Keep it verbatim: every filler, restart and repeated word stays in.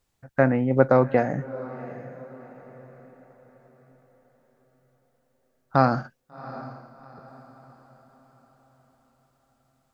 पता नहीं है, बताओ क्या है। हाँ।